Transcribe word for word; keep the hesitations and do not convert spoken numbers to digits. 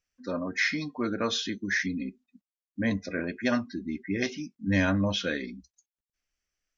presentano cinque grossi cuscinetti, mentre le piante dei piedi ne hanno sei.